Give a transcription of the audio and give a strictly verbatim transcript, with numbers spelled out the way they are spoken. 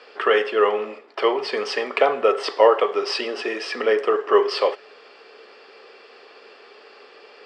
Create your own toads in SimCam, that's part of the C N C Simulator Pro software.